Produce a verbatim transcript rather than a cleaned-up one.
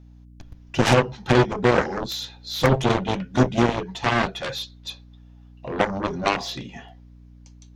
To help pay the bills, Salter did Goodyear tire tests, along with Marcy.